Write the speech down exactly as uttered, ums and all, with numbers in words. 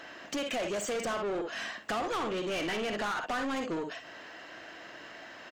တိခတ်ရစဲကြဖို့ခေါင်းဆောင်တွေနဲ့နိုင်ငံတကာအတိုင်းဝိုင်းကို